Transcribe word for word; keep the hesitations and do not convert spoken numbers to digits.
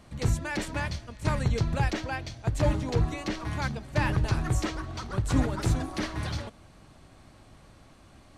Get smack, smack, I'm telling you, black, black. I told you again, I'm clocking fat knots. One, two, one, two.